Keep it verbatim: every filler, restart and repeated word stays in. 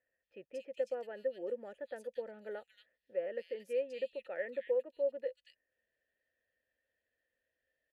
சித்தி சித்தப்பா வந்து ஒரு மாசம் தங்க போறாங்களாம். வேலை செஞ்சே இடுப்பு கழண்டு போக போகுது.